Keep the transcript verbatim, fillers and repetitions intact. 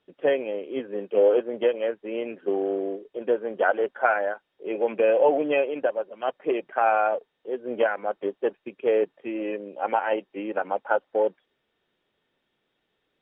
sithenge izinto ezinjengezindlu, into ezinjalo ekhaya, kumbe okunye indaba zamaphepha ezinjengama-birth certificate, ama-I D nama-passport.